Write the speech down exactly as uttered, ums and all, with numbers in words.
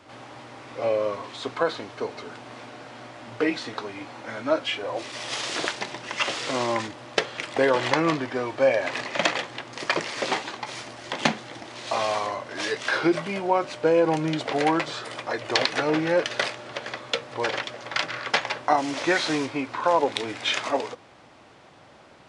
uh, suppressing filter. Basically, in a nutshell, um, they are known to go bad. Uh, it could be what's bad on these boards. I don't know yet, but I'm guessing he probably